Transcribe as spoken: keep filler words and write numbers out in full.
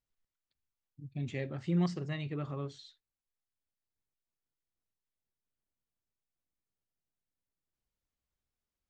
ما كانش هيبقى في مصر تاني كده خلاص.